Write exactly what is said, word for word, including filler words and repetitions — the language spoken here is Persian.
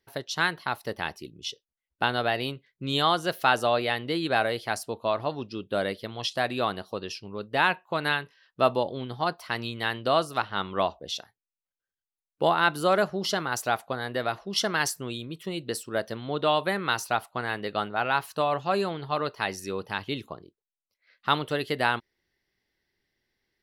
چند هفته تعطیل میشه. بنابراین نیاز فزاینده‌ای برای کسب و کارها وجود داره که مشتریان خودشون رو درک کنن و با اونها طنین انداز و همراه بشن. با ابزار هوش مصرف کننده و هوش مصنوعی میتونید به صورت مداوم مصرف کنندگان و رفتارهای اونها رو تجزیه و تحلیل کنید. همونطوری که در